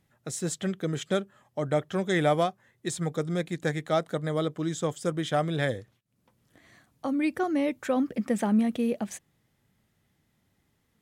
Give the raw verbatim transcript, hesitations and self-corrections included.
Assistant commissioner और डॉक्टरों के अलावा इस मुकदमे की तहकीकात करने वाला पुलिस ऑफिसर भी शामिल है। अमेरिका में ट्रंप इंतजामिया के